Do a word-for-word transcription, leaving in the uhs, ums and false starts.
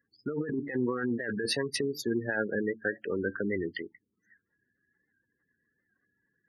Nobody can warrant that the sanctions will have an effect on the community.